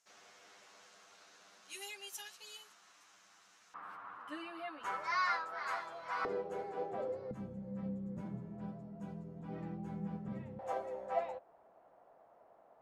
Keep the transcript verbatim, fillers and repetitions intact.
You hear me talking to you? Do you hear me?